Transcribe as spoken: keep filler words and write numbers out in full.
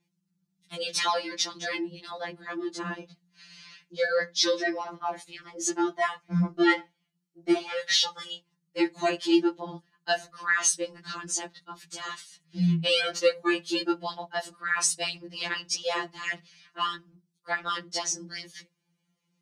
And you tell your children, you know, like grandma died. Your children will have a lot of feelings about that, but they actually, they're quite capable of grasping the concept of death, and they're quite capable of grasping the idea that um, grandma doesn't live